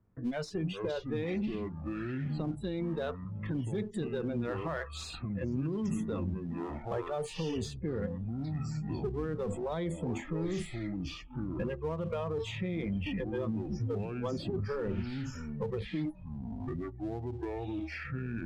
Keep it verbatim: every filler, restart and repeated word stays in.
message that day, something that convicted them in their hearts and moved them by God's Holy Spirit, the word of life and truth, and it brought about a change in the, the ones who heard. Over three And it brought about a change.